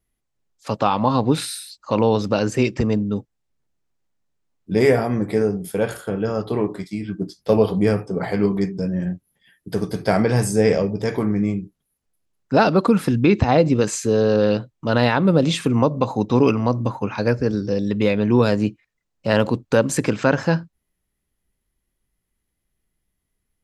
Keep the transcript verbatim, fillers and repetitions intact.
فطعمها بص خلاص بقى زهقت منه. ليه يا عم كده؟ الفراخ لها طرق كتير بتطبخ بيها، بتبقى حلوة جدا يعني. انت كنت بتعملها ازاي او بتاكل منين؟ لا باكل في البيت عادي، بس آه، ما انا يا عم ماليش في المطبخ وطرق المطبخ والحاجات ال- اللي بيعملوها دي. يعني كنت امسك الفرخة